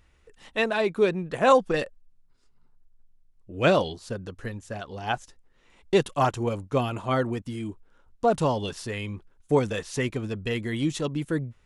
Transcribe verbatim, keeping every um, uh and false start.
and I couldn't help it." "Well," said the prince at last, "it ought to have gone hard with you, but all the same, for the sake of the beggar you shall be forgiven.